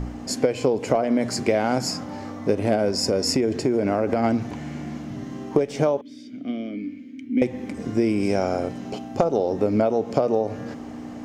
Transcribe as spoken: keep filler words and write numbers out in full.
special trimix gas that has uh, C O two and argon, which helps um, make the uh, puddle, the metal puddle,